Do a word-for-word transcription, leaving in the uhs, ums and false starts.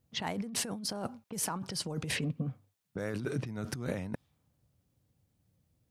entscheidend für unser gesamtes Wohlbefinden. Weil die Natur ein